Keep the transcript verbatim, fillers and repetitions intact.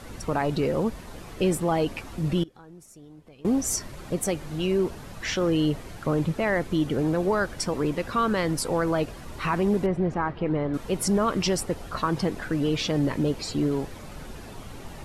That's what I do, is like the unseen things. It's like you actually going to therapy, doing the work to read the comments, or like having the business acumen. It's not just the content creation that makes you